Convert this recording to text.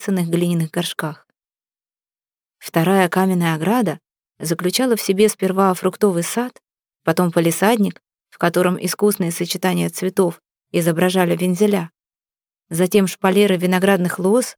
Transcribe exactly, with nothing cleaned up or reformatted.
драгоценных глиняных горшках. Вторая каменная ограда заключала в себе сперва фруктовый сад, потом палисадник, в котором искусные сочетания цветов изображали вензеля, затем шпалеры виноградных лоз